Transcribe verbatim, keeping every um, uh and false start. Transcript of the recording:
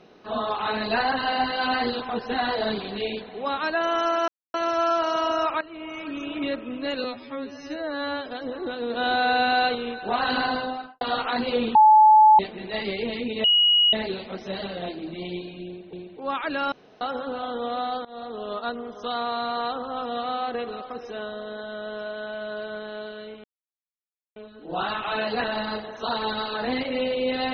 وعلى الحسين وعلى علي بن الحسين وعلي بن الحسين وعلى أنصار الحسين وعلى أنصار